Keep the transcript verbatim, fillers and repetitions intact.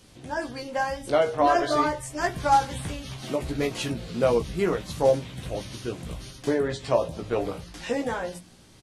No windows, no privacy, no lights, no privacy. Not to mention no appearance from Todd the Builder. Where is Todd the Builder? Who knows?